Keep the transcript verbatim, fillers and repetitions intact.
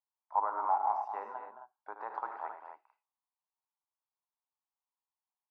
probablement ancienne, peut-être grecque.